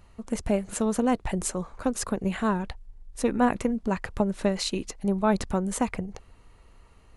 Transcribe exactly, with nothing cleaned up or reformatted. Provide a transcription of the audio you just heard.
This pencil was a lead pencil, consequently hard, so it marked in black upon the first sheet and in white upon the second.